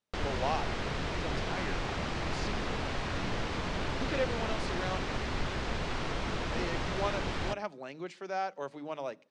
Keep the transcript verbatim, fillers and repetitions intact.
A lot. I'm tired. I'm single. Look at everyone else around me. If you want to, if you want to have language for that, or if we want to like